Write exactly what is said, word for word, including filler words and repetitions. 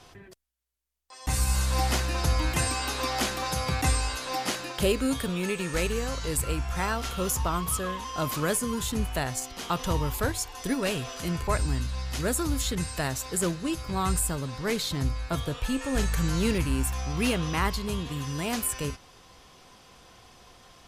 K B O O Community Radio is a proud co-sponsor of Resolution Fest, October first through eighth in Portland. Resolution Fest is a week-long celebration of the people and communities reimagining the landscape